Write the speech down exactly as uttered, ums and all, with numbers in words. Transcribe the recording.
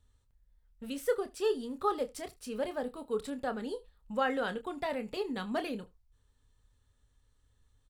విసుగొచ్చే ఇంకో లెక్చర్ చివరి వరకు కూర్చుంటామని వాళ్ళు అనుకుంటారంటే నమ్మలేను.